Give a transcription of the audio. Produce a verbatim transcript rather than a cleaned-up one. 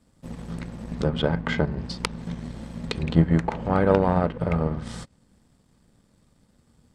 those actions can give you quite a lot of